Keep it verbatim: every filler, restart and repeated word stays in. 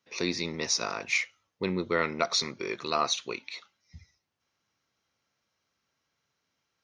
Pleasing massage when we were in Luxembourg last week.